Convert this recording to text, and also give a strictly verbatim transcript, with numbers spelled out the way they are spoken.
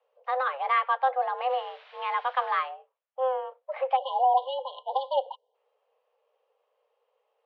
สักหน่อยก็ได้เพราะต้นทุนเราไม่มียังไงเราก็กำไรอืมจะขายโลละห้าบาทก็ได้สิบ